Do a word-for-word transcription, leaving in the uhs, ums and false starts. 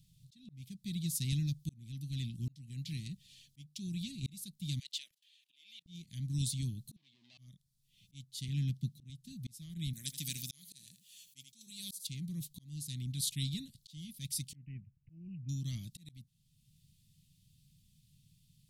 மிகப்பெரிய செயலிழப்பு நிகழ்வுகளில் ஒன்று என்று விக்டோரிய எரிசக்தி அமைச்சர் லிலி டி ஆம்ப்ரோசியோ கூறியுள்ளார். இச்செயலிழப்பு குறித்து விசாரணை நடத்தி வருவதாக Victoria chamber of commerce and இண்டஸ்ட்ரியின் chief executive போல் கூரா தெரிவித்தார்.